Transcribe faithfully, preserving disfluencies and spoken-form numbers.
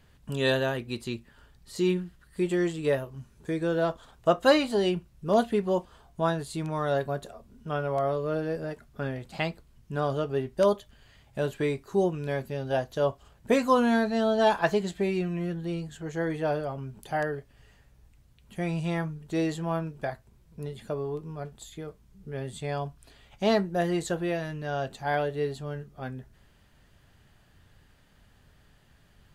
Yeah, that you can see sea creatures. Yeah, pretty good though. But basically, most people want to see more like what's underwater, like under a tank. No, somebody built. It was pretty cool and everything like that. So pretty cool and everything like that. I think it's pretty new things for sure. We saw um Tyler Turningham did this one back a couple of months ago on his channel, and basically Sophia and uh, Tyler did this one on